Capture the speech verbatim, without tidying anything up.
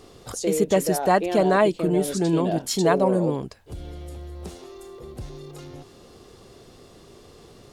Et c'est à ce stade qu'Anna est connue sous le nom de Tina dans le monde.